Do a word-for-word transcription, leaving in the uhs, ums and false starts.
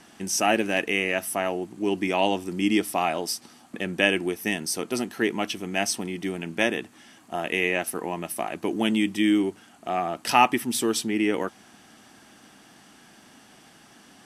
Inside of that A A F file will be all of the media files embedded within, so it doesn't create much of a mess when you do an embedded uh, A A F or O M F I. But when you do uh, copy from source media or